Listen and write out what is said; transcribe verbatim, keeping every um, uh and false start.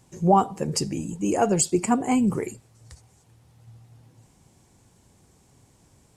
want them to be, the others become angry.